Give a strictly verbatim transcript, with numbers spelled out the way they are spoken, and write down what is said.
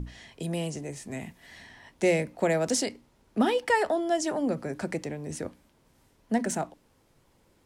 イメージですね。でこれ私毎回同じ音楽かけてるんですよ。なんかさ